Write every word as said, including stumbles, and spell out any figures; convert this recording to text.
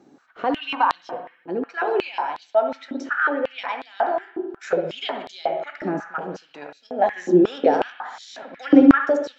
Hallo liebe Antje. Hallo Claudia. Ich freue mich total über die Einladung, schon wieder mit dir einen Podcast machen zu dürfen. Das ist mega. Und ich mache das